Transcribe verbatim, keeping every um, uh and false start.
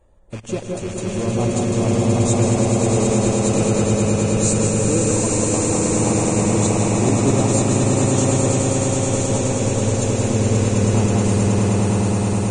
Objective to